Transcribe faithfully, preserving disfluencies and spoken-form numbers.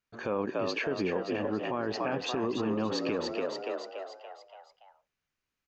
code is trivial and requires absolutely no skill.